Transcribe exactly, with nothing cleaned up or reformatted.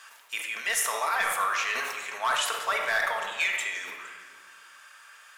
If you missed the live version, you can watch the playback on YouTube.